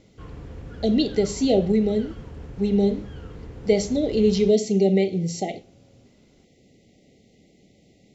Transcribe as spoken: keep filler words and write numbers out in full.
Amid the sea of women, women, there's no eligible single man in sight.